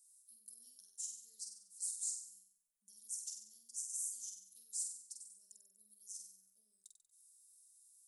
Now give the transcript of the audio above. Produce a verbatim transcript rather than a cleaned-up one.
In going up, she hears an officer say, "That is a tremendous decision, irrespective of whether a woman is young or old."